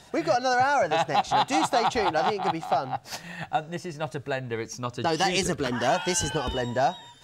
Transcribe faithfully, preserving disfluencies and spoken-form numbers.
We've got another hour of this next show. Do stay tuned. I think it could be fun. Um, this is not a blender. It's not a... No, that is a blender. This is not a blender.